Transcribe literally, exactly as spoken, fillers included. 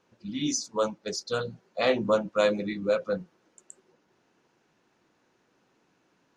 At least one pistol and one primary weapon.